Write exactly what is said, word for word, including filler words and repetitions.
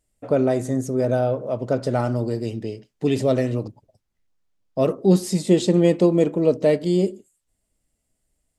आपका लाइसेंस वगैरह, आपका चालान हो गया कहीं पे, पुलिस वाले ने रोक दिया, और उस सिचुएशन में तो मेरे को लगता है कि